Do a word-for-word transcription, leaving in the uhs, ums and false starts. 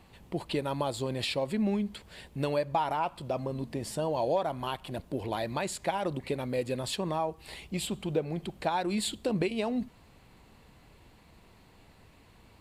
porque na Amazônia chove muito, não é barato da manutenção, a hora máquina por lá é mais caro do que na média nacional, isso tudo é muito caro, isso também é um